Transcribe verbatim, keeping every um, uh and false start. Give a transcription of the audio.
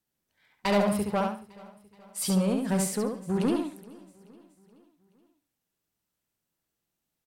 Alors on fait quoi? Ciné, resto, bowling?